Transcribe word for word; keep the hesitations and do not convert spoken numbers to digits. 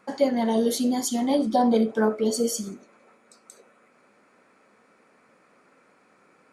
a tener alucinaciones donde el propio asesino